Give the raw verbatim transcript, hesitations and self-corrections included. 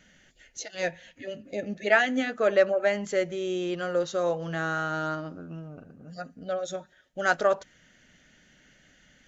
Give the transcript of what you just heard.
Cioè, un, un piranha con le movenze di, non lo so, una, una- non lo so, una trottola